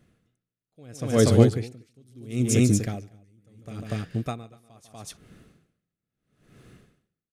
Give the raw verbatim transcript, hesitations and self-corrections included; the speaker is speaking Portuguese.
Com essa voz rouca, estamos todos doentes aqui em casa. Então, tá, tá, não tá nada fácil. fácil.